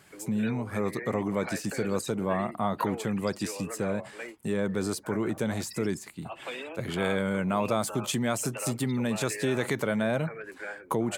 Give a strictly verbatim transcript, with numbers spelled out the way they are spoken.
s ním rok dva tisíce dvacet dva a koučem dva tisíce je bezesporu i ten historický. Takže na otázku, čím já se cítím nejčastěji, tak je trenér. Kouč